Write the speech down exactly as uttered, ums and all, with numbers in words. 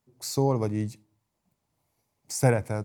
szól, vagy így szereted